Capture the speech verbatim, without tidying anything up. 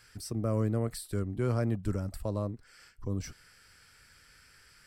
Ben oynamak istiyorum diyor. Hani Durant falan konuşuyor.